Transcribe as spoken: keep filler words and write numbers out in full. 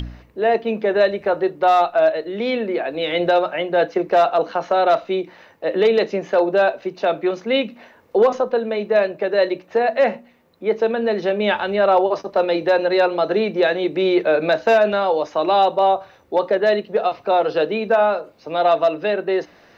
لكن كذلك ضد ليل يعني عند عند تلك الخسارة في ليلة سوداء في الشامبيونز ليج. وسط الميدان كذلك تائه، يتمنى الجميع أن يرى وسط ميدان ريال مدريد يعني بمثانة وصلابة وكذلك بأفكار جديدة. سنرى فالفيردي